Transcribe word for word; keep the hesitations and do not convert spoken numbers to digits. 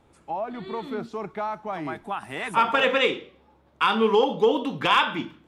Olha hum. o professor Caco aí. Não, mas com a régua... Ah, peraí, peraí. Anulou o gol do Gabi?